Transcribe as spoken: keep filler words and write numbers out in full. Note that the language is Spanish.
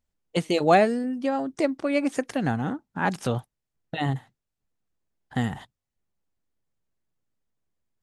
Ese igual lleva un tiempo ya que se estrenó, ¿no? Harto. Ah, ah.